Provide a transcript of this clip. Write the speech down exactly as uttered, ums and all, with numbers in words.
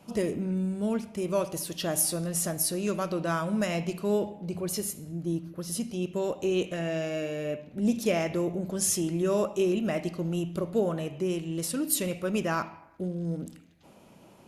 Molte, molte volte è successo, nel senso io vado da un medico di qualsiasi, di qualsiasi tipo e eh, gli chiedo un consiglio e il medico mi propone delle soluzioni e poi mi dà un,